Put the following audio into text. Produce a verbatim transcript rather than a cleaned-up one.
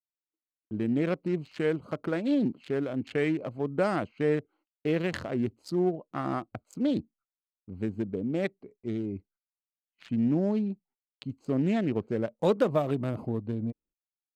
לנרטיב של חקלאים, של אנשי עבודה, של ערך הייצור העצמי. וזה באמת אה, שינוי קיצוני, אני רוצה לה... עוד דבר, אם אנחנו עוד